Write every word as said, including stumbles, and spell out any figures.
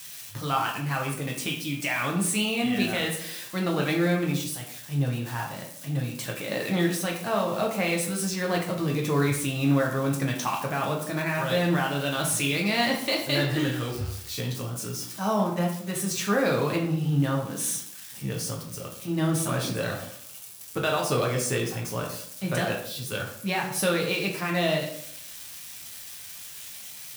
plot and how he's going to take you down scene, yeah. because we're in the living room and he's just like, I know you have it. I know you took it. And you're just like, oh, okay, so this is your, like, obligatory scene where everyone's going to talk about what's going to happen right. rather than us seeing it. And then him and Hope exchange glances. Oh, that this is true. And he knows. He knows something's up. He knows something's there. But that also, I guess, saves Hank's life. It does. That she's there. Yeah, so it, it kind of...